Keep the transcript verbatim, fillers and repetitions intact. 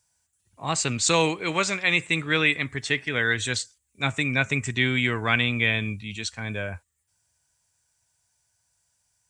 Awesome. So it wasn't anything really in particular. It's just nothing, nothing to do. You were running and you just kind of